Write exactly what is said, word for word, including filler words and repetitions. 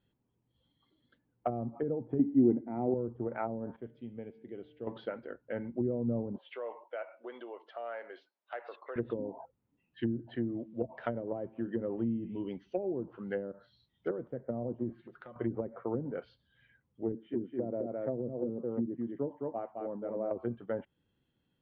Um, it'll take you an hour to an hour and fifteen minutes to get a stroke center. And we all know in stroke, that window of time is hypercritical to, to what kind of life you're going to lead moving forward from there. There are technologies with companies like Corindus, which has got a teletherapeutic stroke platform that allows intervention